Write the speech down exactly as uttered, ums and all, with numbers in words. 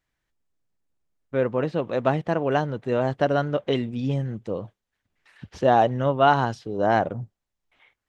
Pero por eso eh, vas a estar volando, te vas a estar dando el viento. O sea, no vas a sudar.